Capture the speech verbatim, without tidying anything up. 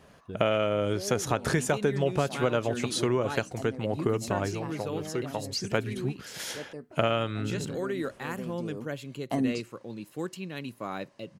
Euh, ça sera très certainement pas, tu vois, l'aventure solo à faire complètement en coop par exemple, genre de truc, enfin on sait pas du tout. Euh...